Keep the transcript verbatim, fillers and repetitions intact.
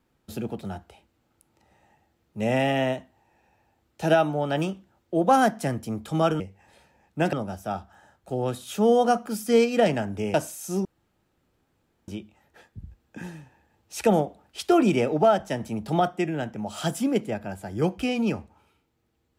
することになって。ねえ。ただもう何おばあちゃん家に泊まる。なんかのがさ、こう、小学生以来なんで、すごい。しかも、一人でおばあちゃん家に泊まってるなんてもう初めてやからさ、余計によ。